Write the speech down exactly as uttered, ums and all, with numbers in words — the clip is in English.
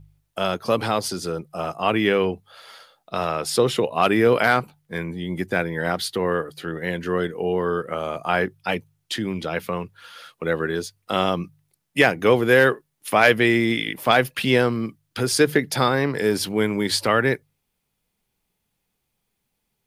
Uh, Clubhouse is an uh, audio, uh, social audio app, and you can get that in your app store or through Android or uh, i iTunes, iPhone, whatever it is. Um, yeah, go over there. five p.m. Pacific time is when we start it.